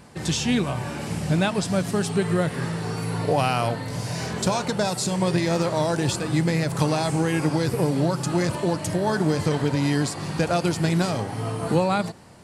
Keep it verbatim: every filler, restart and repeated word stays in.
to Sheila, and that was my first big record. Wow. Talk about some of the other artists that you may have collaborated with or worked with or toured with over the years that others may know. Well, I've